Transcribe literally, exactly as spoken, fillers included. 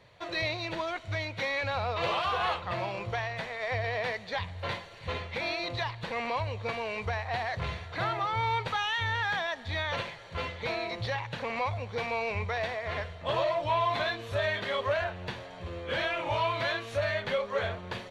They ain't worth thinking of. Oh. Come on back, Jack. Hey, Jack, come on, come on back. Come on back, Jack. Hey, Jack, come on, come on back. Oh, woman, save your breath. Little woman, save your breath.